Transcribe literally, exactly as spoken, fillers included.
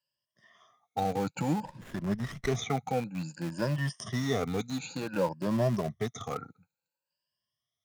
En retour, ces modifications conduisent les industries à modifier leurs demandes en pétrole.